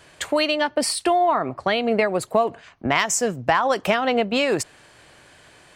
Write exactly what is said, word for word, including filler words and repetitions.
tweeting up a storm, claiming there was, quote, massive ballot counting abuse.